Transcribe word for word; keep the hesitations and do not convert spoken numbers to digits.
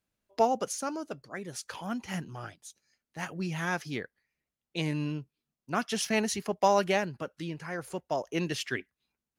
ball, but some of the brightest content minds that we have here in not just fantasy football again, but the entire football industry.